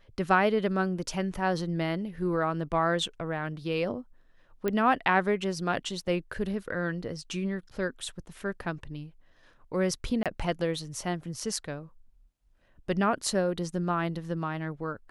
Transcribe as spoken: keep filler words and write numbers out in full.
divided among the ten thousand men who were on the bars around Yale, would not average as much as they could have earned as junior clerks with the fur company, or as peanut peddlers in San Francisco. But not so does the mind of the miner work.